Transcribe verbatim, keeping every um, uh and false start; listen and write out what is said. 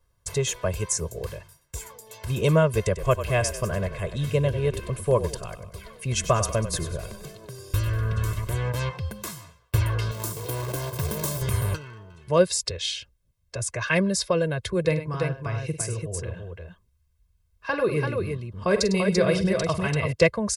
bei Hitzelrode. Wie immer wird der Podcast von einer K I generiert und vorgetragen. Viel Spaß beim Zuhören. Wolfstisch, das geheimnisvolle Naturdenkmal bei Hitzelrode. Hallo ihr, Hallo ihr Lieben, heute nehmen wir euch mit auf eine Entdeckungs-